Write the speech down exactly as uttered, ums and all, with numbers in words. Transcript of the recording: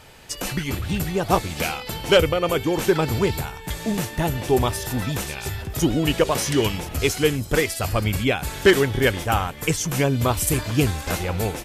Virginia Dávila, la hermana mayor de Manuela, un tanto masculina. Su única pasión es la empresa familiar, pero en realidad es un alma sedienta de amor.